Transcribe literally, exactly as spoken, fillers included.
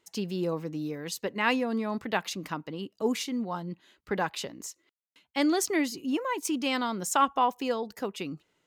T V over the years, but now you own your own production company, Ocean One Productions. And listeners, you might see Dan on the softball field coaching